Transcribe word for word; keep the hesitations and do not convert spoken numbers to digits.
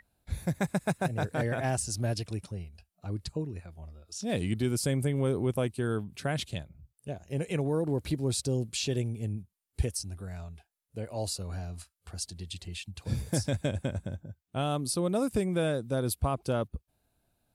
and your, your ass is magically cleaned. I would totally have one of those. Yeah, you could do the same thing with, with like your trash can. Yeah, in, in a world where people are still shitting in pits in the ground, they also have prestidigitation toilets. um, so another thing that, that has popped up